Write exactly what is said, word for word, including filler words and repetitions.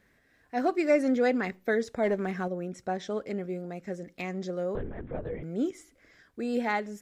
I hope you guys enjoyed my first part of my Halloween special, interviewing my cousin Angelo and my brother and niece. We had